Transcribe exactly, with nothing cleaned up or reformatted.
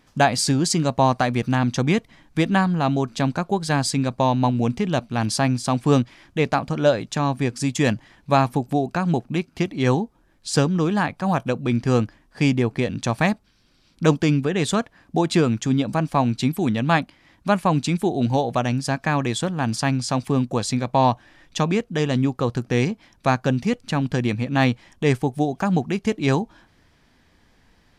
Đại sứ Singapore tại Việt Nam cho biết, Việt Nam là một trong các quốc gia Singapore mong muốn thiết lập làn xanh song phương để tạo thuận lợi cho việc di chuyển và phục vụ các mục đích thiết yếu, sớm nối lại các hoạt động bình thường khi điều kiện cho phép. Đồng tình với đề xuất, Bộ trưởng Chủ nhiệm Văn phòng Chính phủ nhấn mạnh, Văn phòng Chính phủ ủng hộ và đánh giá cao đề xuất làn xanh song phương của Singapore, cho biết đây là nhu cầu thực tế và cần thiết trong thời điểm hiện nay để phục vụ các mục đích thiết yếu